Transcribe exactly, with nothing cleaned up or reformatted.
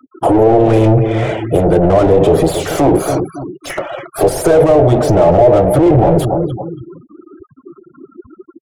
growing in the knowledge of His truth. For several weeks now, more than three months,